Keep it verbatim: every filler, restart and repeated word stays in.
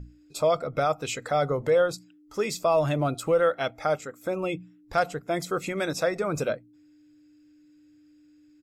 talk about the Chicago Bears, please follow him on Twitter at Patrick Finley. Patrick, thanks for a few minutes. How you doing today?